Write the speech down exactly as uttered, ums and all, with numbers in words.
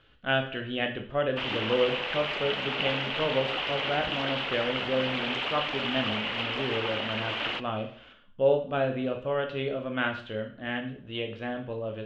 After he had departed to the Lord, Cuthbert became provost of that monastery, bearing instructed many in the rule of monastic life, both by the authority of a master and the example of his